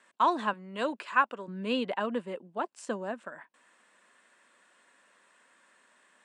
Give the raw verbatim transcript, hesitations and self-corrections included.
I'll have no capital made out of it whatsoever.